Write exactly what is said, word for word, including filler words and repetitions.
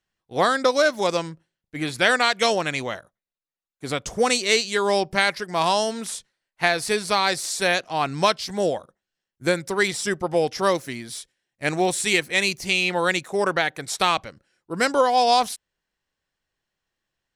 Learn to live with them because they're not going anywhere. Because a twenty-eight-year-old Patrick Mahomes has his eyes set on much more than three Super Bowl trophies, and we'll see if any team or any quarterback can stop him. Remember all off